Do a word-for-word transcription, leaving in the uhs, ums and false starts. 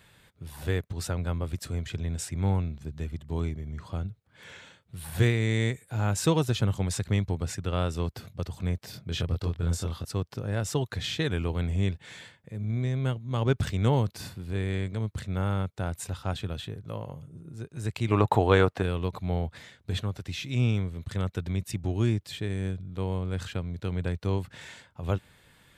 ופורסם גם בביצועים של נינה סימון ודויד בוי במיוחד. והעשור הזה שאנחנו מסכמים פה בסדרה הזאת, בתוכנית בשבתות בין עשר לחצות, היה עשור קשה ללורן היל, מהרבה בחינות, וגם מבחינת ההצלחה שלה, שלא, זה, זה כאילו לא קורה יותר, לא כמו בשנות התשעים, ומבחינת תדמית ציבורית, שלא הולך שם יותר מדי טוב, אבל